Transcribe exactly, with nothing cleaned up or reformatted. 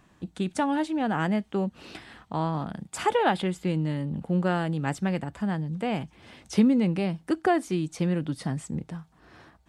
이렇게 입장을 하시면 안에 또 어, 차를 마실 수 있는 공간이 마지막에 나타나는데 재밌는 게 끝까지 재미를 놓지 않습니다.